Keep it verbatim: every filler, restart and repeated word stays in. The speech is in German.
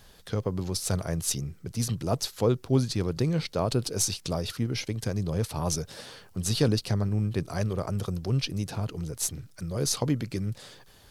Körperbewusstsein einziehen. Mit diesem Blatt voll positiver Dinge startet es sich gleich viel beschwingter in die neue Phase. Und sicherlich kann man nun den einen oder anderen Wunsch in die Tat umsetzen. Ein neues Hobby beginnen,